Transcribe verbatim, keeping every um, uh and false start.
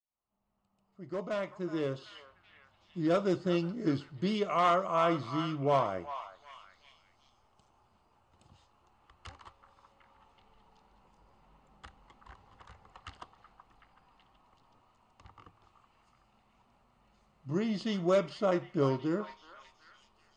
If we go back to this, the other thing is B R I Z Y. Breezy Website Builder.